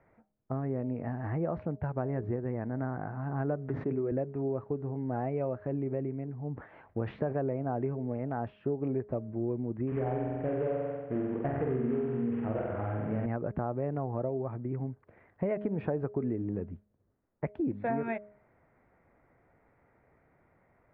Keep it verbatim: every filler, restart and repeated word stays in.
اه يعني هي اصلا تعب عليها زيادة، يعني انا هلبس الولاد واخدهم معايا واخلي بالي منهم واشتغل عين عليهم وعين على الشغل، طب ومديري عايز كذا، واخر اليوم مش هر- يعني هبقى تعبانة وهروح بيهم. هي اكيد مش عايزة كل الليلة دي، اكيد دي. فاهمة.